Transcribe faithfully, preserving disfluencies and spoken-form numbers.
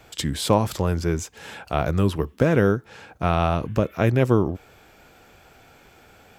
to soft lenses, uh, and those were better, uh, but I never